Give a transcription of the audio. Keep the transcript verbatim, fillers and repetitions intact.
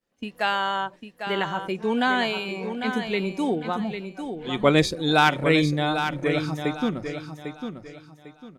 de las aceitunas en, en su plenitud, vamos. ¿Y cuál es la reina de las aceitunas?